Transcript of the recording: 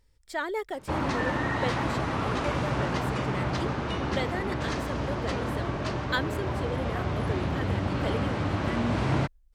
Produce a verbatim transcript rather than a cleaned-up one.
చాలా కచేరీలలో పెర్కషన్ ఒంటరిగా ప్రదర్శించడానికి ప్రధాన అంశంలో కనీసం అంశం చివరన ఒక విభాగాన్ని కలిగి ఉంటుంది.